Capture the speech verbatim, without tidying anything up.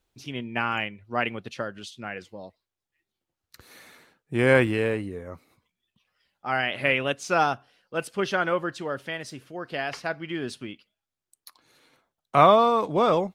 seventeen and nine, riding with the Chargers tonight as well. Yeah, yeah, yeah. All right, hey, let's uh, let's push on over to our fantasy forecast. How'd we do this week? Uh, well,